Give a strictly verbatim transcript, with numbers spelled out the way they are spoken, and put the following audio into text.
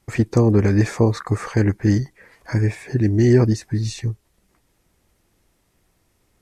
profitant de la défense qu'offrait le pays, avait fait les meilleures dispositions.